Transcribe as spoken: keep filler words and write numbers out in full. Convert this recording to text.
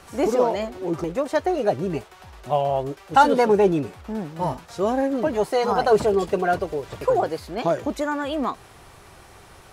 ですよね。乗車定義がにめい。タンデムでにめい。座れる。これ女性の方後ろに乗ってもらうとこう。今日はですね、こちらの今